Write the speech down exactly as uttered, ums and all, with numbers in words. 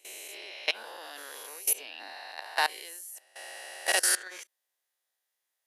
is